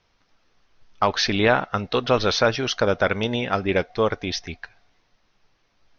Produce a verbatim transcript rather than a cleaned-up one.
Auxiliar en tots els assajos que determini el director artístic.